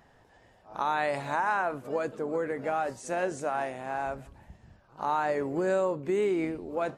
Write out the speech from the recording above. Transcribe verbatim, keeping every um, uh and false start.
I have what the Word of God says I have. I will be what